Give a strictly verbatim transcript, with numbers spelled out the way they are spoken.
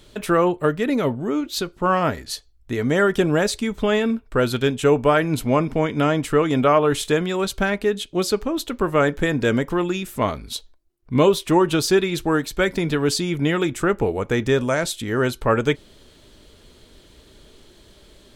Metro are getting a rude surprise. The American Rescue Plan, President Joe Biden's one point nine trillion dollars stimulus package, was supposed to provide pandemic relief funds. Most Georgia cities were expecting to receive nearly triple what they did last year as part of the